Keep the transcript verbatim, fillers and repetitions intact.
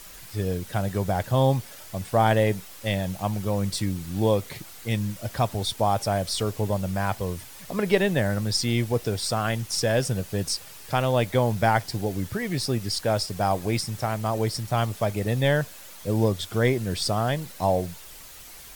to kind of go back home on Friday, and I'm going to look in a couple spots I have circled on the map of, I'm going to get in there and I'm going to see what the sign says, and if it's kind of like going back to what we previously discussed about wasting time, not wasting time. If I get in there, it looks great and there's sign, I'll